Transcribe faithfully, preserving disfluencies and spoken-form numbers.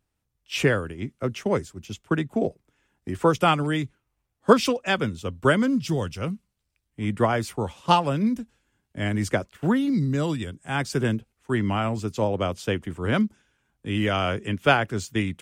charity of choice, which is pretty cool. The first honoree, Herschel Evans of Bremen, Georgia. He drives for Holland, and he's got three million accident-free miles. It's all about safety for him. He, uh, in fact, is the